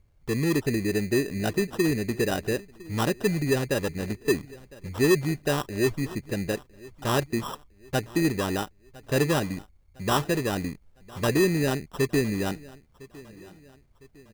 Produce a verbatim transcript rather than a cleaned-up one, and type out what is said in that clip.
தொன்னூறுகளில் இருந்து நகைச்சுவை நடிகராக மறக்க முடியாத அவர் நடித்த ஜெயஜீதா, ஓசி சிக்கந்தர், கார்த்திஷ், தக்தீர்வாலா, கர்வாலி, பாகர்வாலி, பதேமியான், செட்டேமியான்